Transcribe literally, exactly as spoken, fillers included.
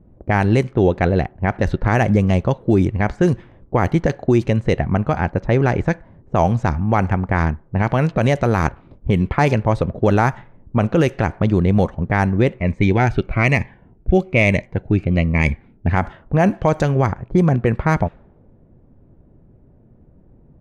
การเล่นตัวกันแล้วแหละนะครับแต่สุดท้ายแหละยังไงก็คุยนะครับซึ่งกว่าที่จะคุยกันเสร็จอ่ะมันก็อาจจะใช้เวลาอีกสัก สองถึงสาม วันทำการนะครับเพราะฉะนั้นตอนนี้ตลาดเห็นไพ่กันพอสมควรแล้วมันก็เลยกลับมาอยู่ในโหมดของการเวทแอนด์ซีว่าสุดท้ายเนี่ยพวกแกเนี่ยจะคุยกันยังไงนะครับเพราะงั้นพอจังหวะที่มันเป็นภาพของ